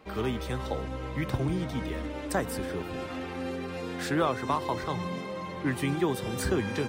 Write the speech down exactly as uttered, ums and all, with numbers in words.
隔了一天后，于同一地点再次设伏。十月二十八号上午，日军又从侧榆镇